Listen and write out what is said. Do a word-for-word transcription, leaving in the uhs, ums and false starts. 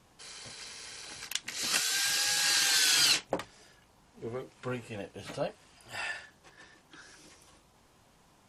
We won't break in it this time.